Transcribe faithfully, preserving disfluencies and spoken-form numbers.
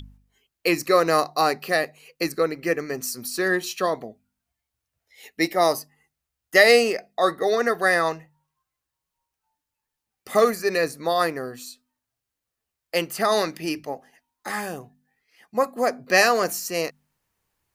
is gonna uh get is gonna get them in some serious trouble, because they are going around posing as minors and telling people, "Oh, look what Bella sent